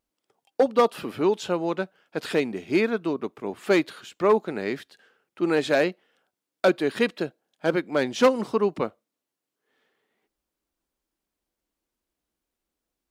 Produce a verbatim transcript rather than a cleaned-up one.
opdat vervuld zou worden hetgeen de Heere door de profeet gesproken heeft, toen hij zei: uit Egypte heb ik mijn zoon geroepen.